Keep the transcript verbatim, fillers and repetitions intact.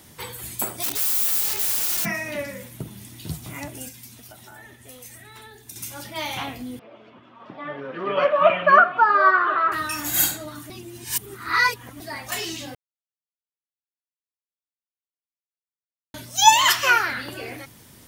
I don't need the football. Okay. I don't need it. You were like football. What are you doing? Yeah!